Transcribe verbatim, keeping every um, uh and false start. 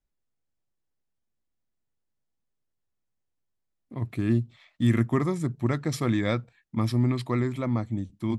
Ok. ¿Y recuerdas de pura casualidad más o menos cuál es la magnitud